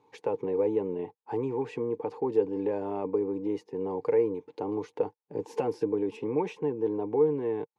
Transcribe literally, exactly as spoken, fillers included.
штатные военные, они, в общем, не подходят для боевых действий на Украине, потому что эти станции были очень мощные, дальнобойные,